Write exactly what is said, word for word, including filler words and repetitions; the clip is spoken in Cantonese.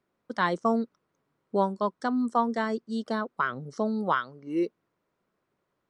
大風，旺角金芳街依家橫風橫雨